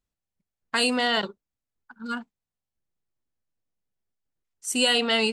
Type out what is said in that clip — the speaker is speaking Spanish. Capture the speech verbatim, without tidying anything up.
Ahí me, ajá. Sí, ahí me